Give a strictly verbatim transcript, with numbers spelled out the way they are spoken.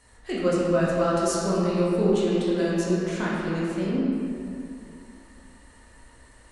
It wasn't worthwhile to squander your fortune to learn so trifling a thing.